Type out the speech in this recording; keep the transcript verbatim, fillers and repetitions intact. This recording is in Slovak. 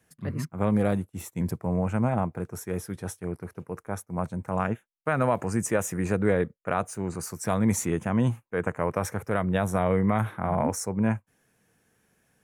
Mm-hmm. A veľmi radi ti s týmto pomôžeme a preto si aj súčasťou tohto podcastu Magenta Live. Tvoja nová pozícia si vyžaduje aj prácu so sociálnymi sieťami. To je taká otázka, ktorá mňa zaujíma a osobne.